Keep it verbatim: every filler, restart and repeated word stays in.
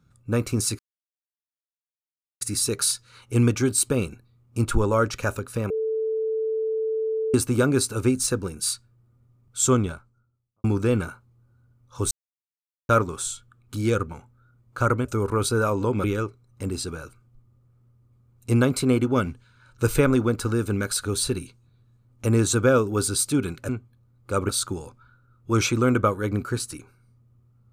nineteen sixty-six, in Madrid, Spain, into a large Catholic family. He is the youngest of eight siblings: Sonia, Almudena, Jose, Carlos, Guillermo, Carmen, Rosaldo, Mariel, and Isabel. In nineteen eighty-one, the family went to live in Mexico City, and Isabel was a student at Gabriel School, where she learned about Regnum Christi.